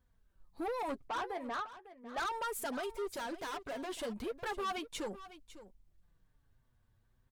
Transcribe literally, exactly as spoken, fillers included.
હું ઉત્પાદનના લાંબા સમયથી ચાલતા પ્રદર્શનથી પ્રભાવિત છું.